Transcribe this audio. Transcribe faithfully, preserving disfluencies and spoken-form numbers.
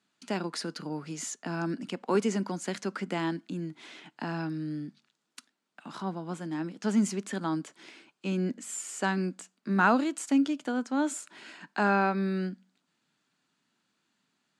daar ook zo droog is. Um, ik heb ooit eens een concert ook gedaan in... Um, oh, wat was de naam? Het was in Zwitserland. In Sankt Maurits, denk ik dat het was. Um,